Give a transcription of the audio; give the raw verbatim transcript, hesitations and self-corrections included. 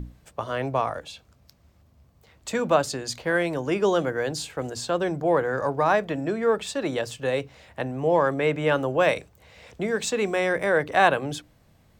behind bars. Two buses carrying illegal immigrants from the southern border arrived in New York City yesterday, and more may be on the way. New York City Mayor Eric Adams